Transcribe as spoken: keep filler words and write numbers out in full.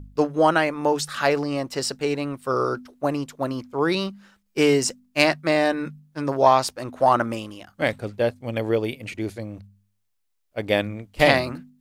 the one I am most highly anticipating for twenty twenty-three is Ant-Man and the Wasp and Quantumania. Right, because that's when they're really introducing, again, Kang. Kang.